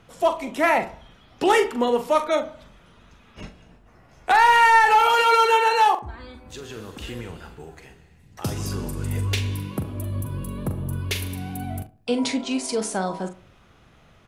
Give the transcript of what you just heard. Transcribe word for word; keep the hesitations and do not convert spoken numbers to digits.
Fucking cat. Blink, motherfucker. Hey, no, no, no, no, no, no. JoJo no Kimyou na Bouken. Ice over him. Introduce yourself as